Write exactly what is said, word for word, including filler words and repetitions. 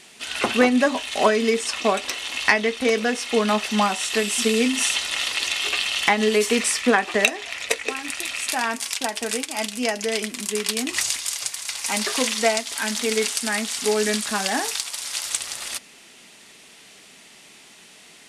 When the oil is hot, add a tablespoon of mustard seeds and let it splutter. Once it starts spluttering, add the other ingredients and cook that until it's nice golden color.